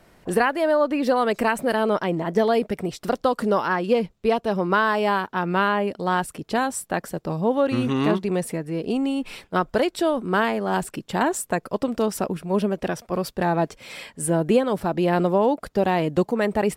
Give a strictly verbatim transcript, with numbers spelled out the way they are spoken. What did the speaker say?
Z Rádia Melody želáme krásne ráno aj naďalej, pekný štvrtok, no a je piateho mája a máj lásky čas, tak sa to hovorí, mm-hmm. každý mesiac je iný. No a prečo máj lásky čas? Tak o tomto sa už môžeme teraz porozprávať s Dianou Fabiánovou, ktorá je dokumentaristka